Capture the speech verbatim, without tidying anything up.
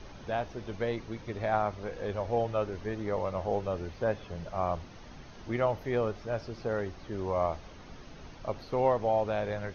that's a debate we could have in a whole nother video and a whole nother session. Um, we don't feel it's necessary to uh, absorb all that energy